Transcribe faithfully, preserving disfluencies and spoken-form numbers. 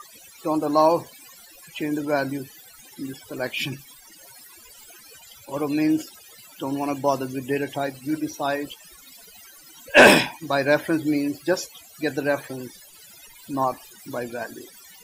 don't allow to change the value in this selection. Auto means don't want to bother with data type, you decide. By reference means just get the reference, not by value.